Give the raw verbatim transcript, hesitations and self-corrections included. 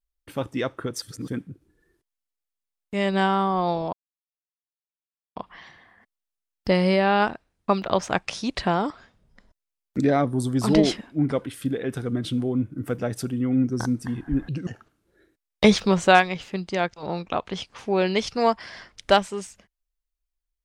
einfach die Abkürzung finden. Genau. Der Herr kommt aus Akita. Ja, wo sowieso ich, unglaublich viele ältere Menschen wohnen im Vergleich zu den Jungen. Da sind die. Ich muss sagen, ich finde die Aktion unglaublich cool. Nicht nur, dass es